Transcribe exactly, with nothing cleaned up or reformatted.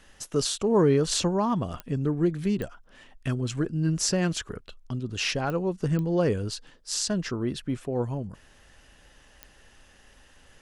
It's the story of Sarama in the Rig Veda and was written in Sanskrit under the shadow of the Himalayas centuries before Homer.